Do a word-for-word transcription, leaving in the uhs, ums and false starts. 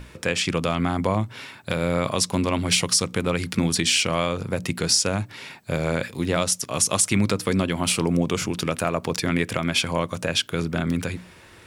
teljes irodalmába. Azt gondolom, hogy sokszor például a hipnózissal vetik össze. Ugye azt, azt, azt kimutatva, hogy nagyon hasonló módosult tudatállapot jön létre a mesehallgatás közben, mint a